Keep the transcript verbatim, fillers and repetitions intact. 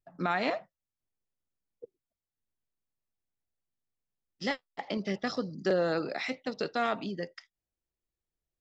معايا؟ لا، انت هتاخد حته وتقطعها بايدك.